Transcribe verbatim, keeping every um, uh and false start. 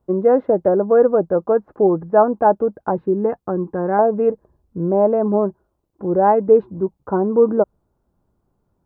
Challenger shuttle वयर वतकच स्फोट जावन तातूंत आशिल्ले अंतराळवीर मेले म्हूण पुराय देश दुख्खान बुडलो.